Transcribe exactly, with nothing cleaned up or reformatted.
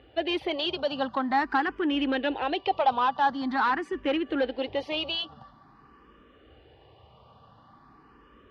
சர்வதேச நீதிபதிகள் கொண்ட கலப்பு நீதிமன்றம் அமைக்கப்பட மாட்டாது என்று அரசு தெரிவித்துள்ளது குறித்த செய்தி.